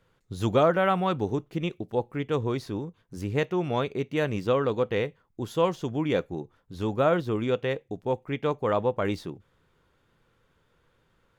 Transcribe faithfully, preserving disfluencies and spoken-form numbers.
যোগাৰ দ্বাৰা মই বহুতখিনি উপকৃত হৈছোঁ যিহেতু মই এতিয়া নিজৰ লগতে ওচৰ-চুবুৰীয়াকো যোগাৰ জৰিয়তে উপকৃত কৰাব পাৰিছোঁ